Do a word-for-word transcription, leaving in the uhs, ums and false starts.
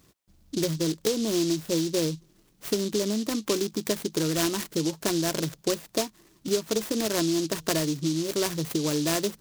Desde el M N C I D se implementan políticas y programas que buscan dar respuesta y ofrecen herramientas para disminuir las desigualdades